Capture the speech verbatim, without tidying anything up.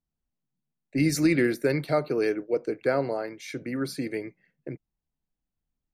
These leaders then calculated what their downline should be receiving and